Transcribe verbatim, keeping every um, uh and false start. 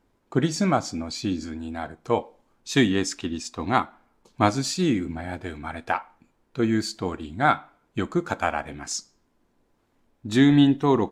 クリスマスのシーズンになると、主イエス・キリストが貧しい馬屋で生まれたというストーリーがよく語られます。住民登録